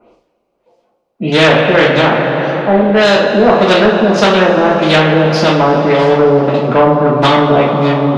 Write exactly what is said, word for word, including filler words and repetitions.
Yeah, fair enough. And, uh, yeah, for the listeners, some of them might be younger, some might be older and gone through mom like me.